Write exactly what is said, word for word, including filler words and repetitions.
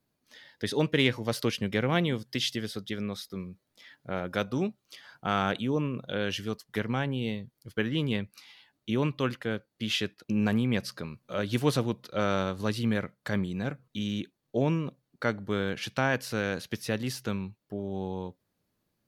То есть он приехал в Восточную Германию в тысяча девятьсот девяностом году, и он живет в Германии, в Берлине, и он только пишет на немецком. Его зовут Владимир Каминер, и он как бы считается специалистом по